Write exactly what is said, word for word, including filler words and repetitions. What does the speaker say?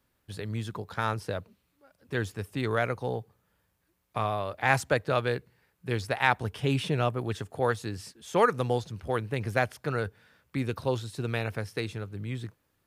there's a musical concept. There's the theoretical uh, aspect of it. There's the application of it, which, of course, is sort of the most important thing because that's going to be the closest to the manifestation of the music